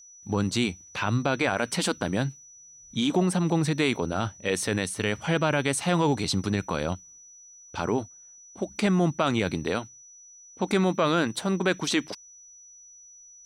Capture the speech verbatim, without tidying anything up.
뭔지 단박에 알아채셨다면 이공삼공 세대이거나 에스엔에스를 활발하게 사용하고 계신 분일 거예요. 바로 포켓몬빵 이야기인데요. 포켓몬빵은 천구백구십구